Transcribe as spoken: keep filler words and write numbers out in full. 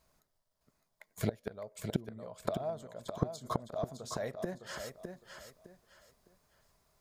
Vielleicht erlaubt vielleicht du mir auch da, also ganz kurz einen Kommentar von der Seite.